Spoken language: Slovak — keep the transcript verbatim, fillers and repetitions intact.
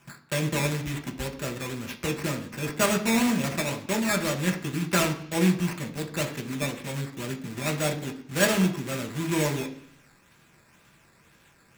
Tento olympijský podcast robíme špeciálne cez telefón. Ja sa volám Tomáš a dnes tu vítam v olympijskom podcaste bývalú slovenskú elitnú jazdarku Veroniku Velez-Zuzulovú.